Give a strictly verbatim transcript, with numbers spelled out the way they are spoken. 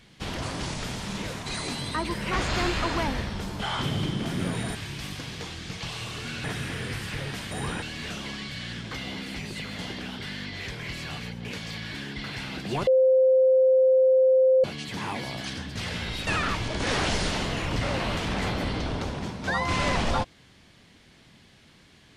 I will cast them away. What? Power.